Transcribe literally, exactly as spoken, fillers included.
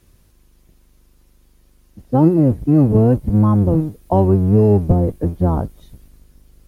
It's only a few words mumbled over you by a judge.